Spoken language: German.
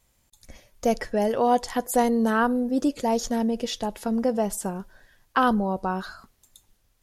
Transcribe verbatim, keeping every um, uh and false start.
Der Quellort hat seinen Namen wie die gleichnamige Stadt vom Gewässer, Amorbach.